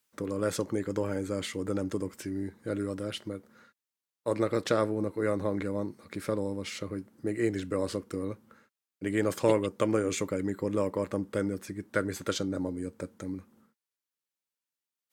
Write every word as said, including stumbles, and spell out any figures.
a Leszoknék a dohányzásról, de nem tudok című előadást, mert adnak a csávónak olyan hangja van, aki felolvassa, hogy még én is bealszok tőle. Pedig én azt hallgattam nagyon sokáig, mikor le akartam tenni a cigit, természetesen nem amiatt tettem le.